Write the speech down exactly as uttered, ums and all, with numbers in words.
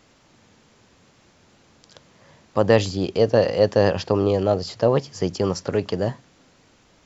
Подожди, это, это что мне надо сюда войти, зайти в настройки, да?